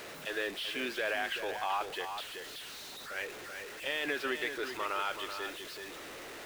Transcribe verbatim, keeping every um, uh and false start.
and then choose that actual object, right? And there's a ridiculous amount of objects in